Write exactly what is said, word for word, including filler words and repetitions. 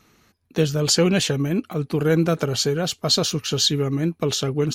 Des del seu naixement, el torrent de Tresserres passa successivament pels següents